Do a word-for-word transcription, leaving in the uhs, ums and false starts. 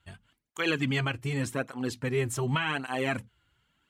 Quella di Mia Martina è stata un'esperienza umana e artistica